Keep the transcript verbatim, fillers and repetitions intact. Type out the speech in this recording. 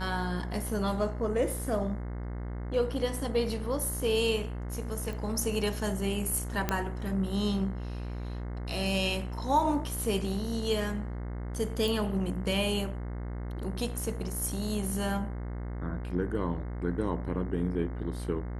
essa nova coleção. E eu queria saber de você, se você conseguiria fazer esse trabalho para mim, é, como que seria, você tem alguma ideia, o que que você precisa? Ah, que legal, legal. Parabéns aí pelo seu